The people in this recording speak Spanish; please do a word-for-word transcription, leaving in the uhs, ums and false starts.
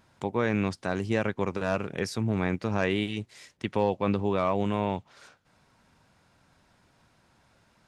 Un poco de nostalgia recordar esos momentos ahí, tipo cuando jugaba uno